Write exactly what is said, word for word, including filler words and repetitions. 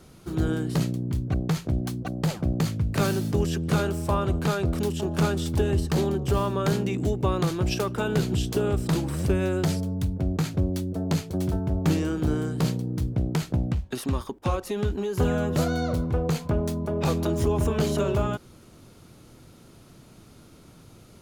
Keine Dusche, keine Fahne, kein Knutschen, kein Stich. Ohne Drama in die U-Bahn, an meinem Stock kein Lippenstift. Du fehlst mir nicht. Ich mache Party mit mir selbst, hab den Floor für mich allein.